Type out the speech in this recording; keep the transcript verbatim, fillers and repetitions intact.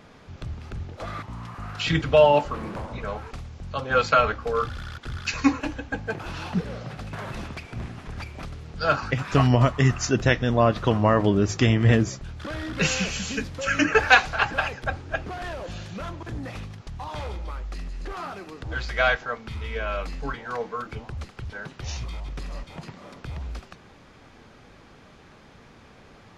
shoot the ball from, you know, on the other side of the court. It's a mar it's a technological marvel this game is. There's the guy from the uh, forty-year-old virgin there.